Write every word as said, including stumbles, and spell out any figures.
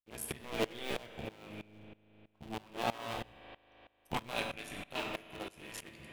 un estilo de vida, como, un, como una forma de presentarme, por así decirlo.